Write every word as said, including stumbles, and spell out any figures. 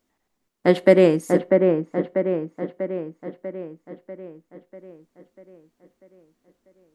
A experiência, a experiência, a experiência, a experiência, a experiência, a experiência, a experiência, a experiência, a experiência, a experiência.